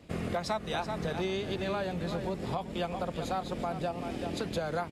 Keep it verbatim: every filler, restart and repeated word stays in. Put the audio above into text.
Kasat ya. Jadi inilah yang disebut hoax yang terbesar sepanjang sejarah